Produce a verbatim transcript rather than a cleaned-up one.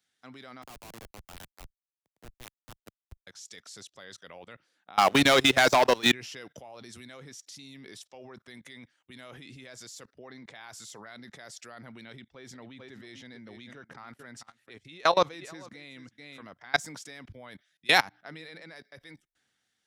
and we don't know how long it sticks as players get older. Uh, we know he has all the leadership qualities. We know his team is forward-thinking. We know he, he has a supporting cast, a surrounding cast around him. We know he plays in a weak division, in the weaker conference. If he elevates his game from a passing standpoint, yeah. I mean, and, and I, I think